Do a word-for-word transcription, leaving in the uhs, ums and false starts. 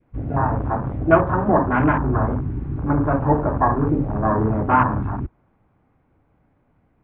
ได้ครับแล้วทั้งหมดนั้นน่ะไหมมันกระทบกับความรู้สึกของเรายังไงบ้างครับ